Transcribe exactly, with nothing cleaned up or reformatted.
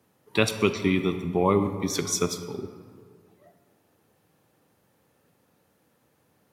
desperately that the boy would be successful.